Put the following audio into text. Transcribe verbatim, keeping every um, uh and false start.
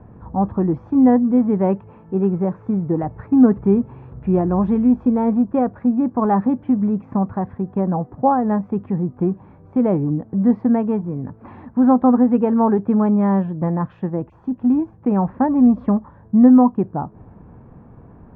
entre le synode des évêques et l'exercice de la primauté. Puis à l'Angélus, il a invité à prier pour la République centrafricaine en proie à l'insécurité. C'est la une de ce magazine. Vous entendrez également le témoignage d'un archevêque cycliste et en fin d'émission, ne manquez pas